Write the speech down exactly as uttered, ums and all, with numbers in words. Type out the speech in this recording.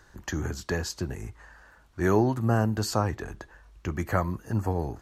to his destiny, the old man decided to become involved.